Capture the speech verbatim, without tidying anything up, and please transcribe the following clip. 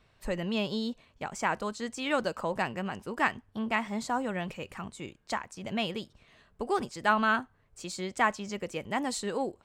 脆的面衣，咬下多汁鸡肉的口感跟满足感，应该很少有人可以抗拒炸鸡的魅力。不过你知道吗？其实炸鸡这个简单的食物，